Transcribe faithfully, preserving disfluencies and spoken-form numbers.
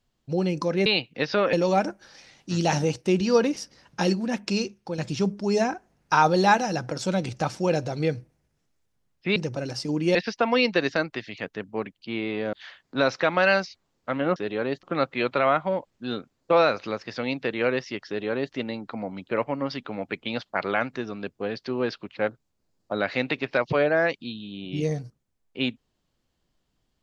común y corriente Sí, eso, del hogar, y las de exteriores, algunas que con las que yo pueda hablar a la persona que está afuera también, sí, para la seguridad. eso está muy interesante, fíjate, porque ah, las cámaras, al menos exteriores con las que yo trabajo, l- todas las que son interiores y exteriores tienen como micrófonos y como pequeños parlantes donde puedes tú escuchar a la gente que está afuera y, Bien. y